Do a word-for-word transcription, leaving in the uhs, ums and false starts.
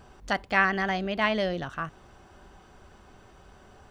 จัดการอะไรไม่ได้เลยเหรอคะ